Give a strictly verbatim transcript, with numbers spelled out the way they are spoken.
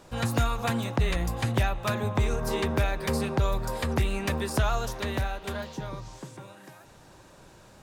Но снова не ты. Я полюбил тебя как цветок. Ты написала, что я дурачок.